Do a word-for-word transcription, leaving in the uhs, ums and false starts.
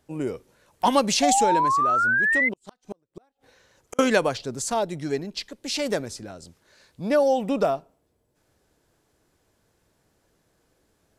oluyor. Ama bir şey söylemesi lazım. Bütün bu saçmalıklar öyle başladı. Sadi Güven'in çıkıp bir şey demesi lazım. Ne oldu da